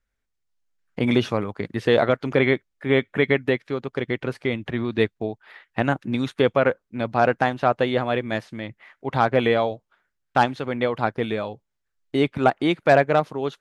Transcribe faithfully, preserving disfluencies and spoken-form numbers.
English वालों के, जैसे अगर तुम क्रिकेट क्रिकेट देखते हो तो क्रिकेटर्स के इंटरव्यू देखो, है ना। न्यूज़पेपर, भारत टाइम्स आता ही है हमारे मैस में, उठा के ले आओ। टाइम्स ऑफ इंडिया उठा के ले आओ। एक ला- एक पैराग्राफ रोज